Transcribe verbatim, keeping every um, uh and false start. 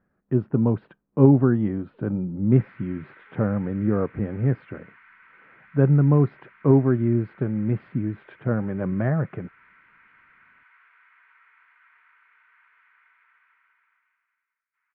is the most overused and misused term in European history, then the most overused and misused term in American